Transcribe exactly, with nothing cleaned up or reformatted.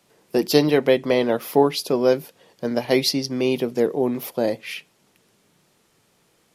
The gingerbread men are forced to live in the houses made of their own flesh.